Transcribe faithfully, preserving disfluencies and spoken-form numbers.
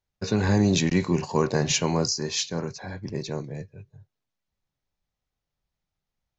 تون همینجوری گول خوردن شما زشتا رو تحویل جامعه دادن.